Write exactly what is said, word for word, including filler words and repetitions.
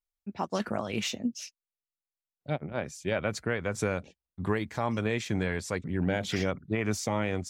and public relations. Oh, nice. Yeah, that's great. That's a great combination there. It's like you're matching up data science